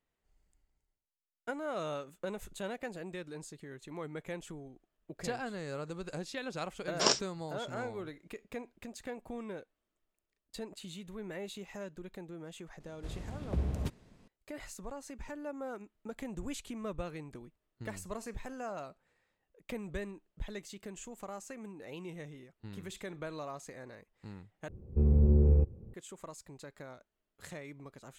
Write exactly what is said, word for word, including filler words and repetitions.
انا انا انا كانت عندي هاد الانسكيورتي المهم ما كانش حتى انا راه دابا هادشي علاش عرفتو اكزاكتومون شنو انا نقول لك كنت كنكون تيجي دوي معايا شي حد ولا كندوي مع شي وحده ولا شي حاجه كنحس براسي بحال ما ما كندويش كيما باغي ندوي كنحس براسي بحال كنبان بحال داكشي كنشوف راسي من عينيها هي كيفاش كنبان لراسي انا كتشوف راسك انت كخايب ما كتعرفش